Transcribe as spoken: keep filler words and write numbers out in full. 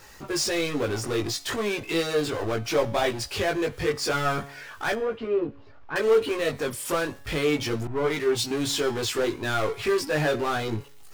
is saying, what his latest tweet is, or what Joe Biden's cabinet picks are. I'm looking, I'm looking at the front page of Reuters news service right now. Here's the headline.